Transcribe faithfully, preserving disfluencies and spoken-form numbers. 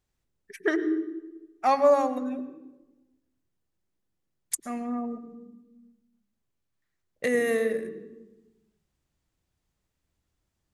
Aman Allah'ım. Aman Allah'ım. Ee,